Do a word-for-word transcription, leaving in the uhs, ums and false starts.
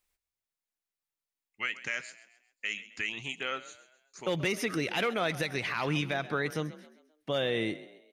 Wait, that's a thing he does? So basically, I don't know exactly how he evaporates them, but